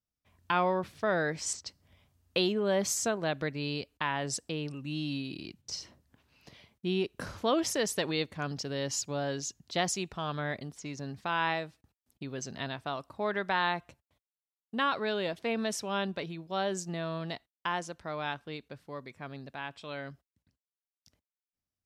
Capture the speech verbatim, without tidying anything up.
our first A-list celebrity as a lead. The closest that we have come to this was Jesse Palmer in season five. He was an N F L quarterback. Not really a famous one, but he was known as a pro athlete before becoming The Bachelor.